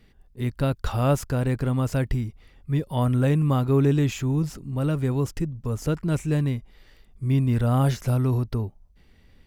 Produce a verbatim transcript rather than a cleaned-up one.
एका खास कार्यक्रमासाठी मी ऑनलाइन मागवलेले शूज मला व्यवस्थित बसत नसल्याने मी निराश झालो होतो.